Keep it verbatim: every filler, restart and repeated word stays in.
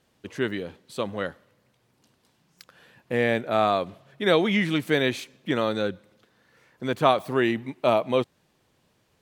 the trivia somewhere. And, um, you know, we usually finish, you know, in the in the top three uh, most